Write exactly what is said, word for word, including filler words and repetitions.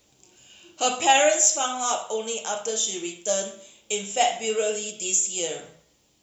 Her parents found out only after she returned in February this year